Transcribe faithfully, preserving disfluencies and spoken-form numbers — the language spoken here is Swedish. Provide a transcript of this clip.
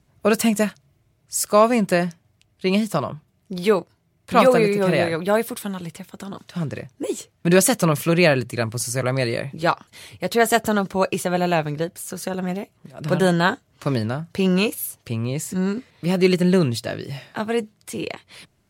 Och då tänkte jag, ska vi inte ringa hit honom? Jo. Prata jo, lite jo, karriär. Jo, jo. Jag har ju fortfarande aldrig träffat honom. Du har inte det? Nej. Men du har sett honom florera lite grann på sociala medier? Ja. Jag tror jag har sett honom på Isabella Löwengrips sociala medier. Ja, på dina. På mina. Pingis. Pingis. Mm. Vi hade ju en liten lunch där vi. Ja, var det det?